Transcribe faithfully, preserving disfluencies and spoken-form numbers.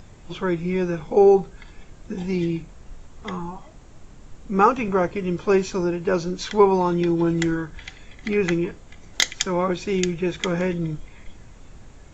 right here that hold the uh, mounting bracket in place so that it doesn't swivel on you when you're using it. So obviously you just go ahead and